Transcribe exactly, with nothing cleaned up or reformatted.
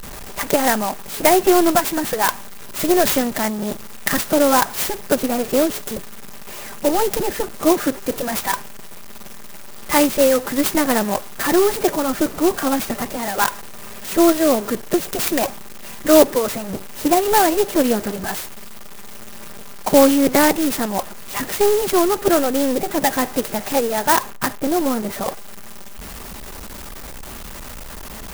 竹原も左手を伸ばしますが、次の瞬間にカストロはスッと左手を引き、思い切りフックを振ってきました。体勢を崩しながらもかろうじてこのフックをかわした竹原は表情をぐっと引き締め、ロープを背に左回りで距離を取ります。こういうダーティーさもひゃくせん以上のプロのリングで戦ってきたキャリアがあってのものでしょう。